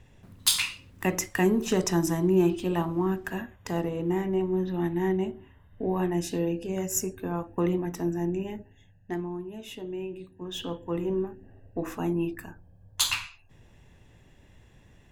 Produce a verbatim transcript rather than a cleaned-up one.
Katika nchi ya Tanzania kila mwaka tarehe nane mwezi wa nane huwa anasherehekea siku ya wakulima Tanzania, na maonyesho mengi kuhusu wakulima hufanyika.